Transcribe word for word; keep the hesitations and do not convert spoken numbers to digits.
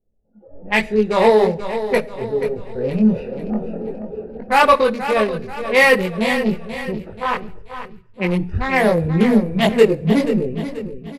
Actually, the whole script is a little strange. Probably because Ed had managed to plot an entirely new method of reasoning